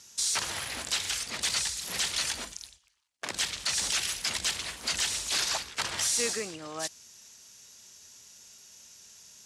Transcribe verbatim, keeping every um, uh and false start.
すぐに終わる。